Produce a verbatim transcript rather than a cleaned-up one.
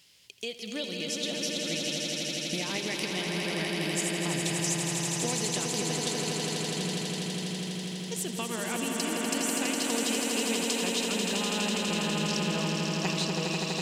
It really is just a dream. Yeah, I recommend this podcast or the documentary. It's a bummer. I mean, dude, does Scientology even touch on God? And, you know, actually